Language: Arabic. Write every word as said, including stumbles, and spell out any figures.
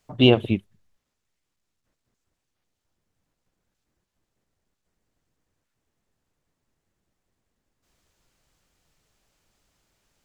فيها فيفا.